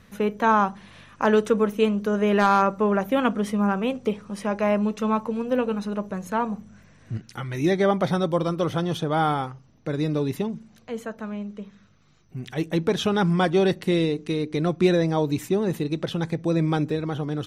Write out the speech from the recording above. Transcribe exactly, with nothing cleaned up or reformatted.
Afecta al ocho por ciento de la población aproximadamente, o sea que es mucho más común de lo que nosotros pensamos. A medida que van pasando por tanto los años, ¿se va perdiendo audición? Exactamente. ¿Hay, hay personas mayores que, que, que no pierden audición? Es decir, que hay personas que pueden mantener más o menos